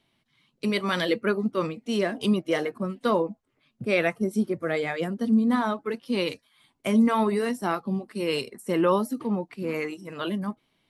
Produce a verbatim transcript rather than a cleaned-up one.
Y mi hermana le preguntó a mi tía y mi tía le contó que era que sí, que por allá habían terminado porque el novio estaba como que celoso, como que diciéndole no,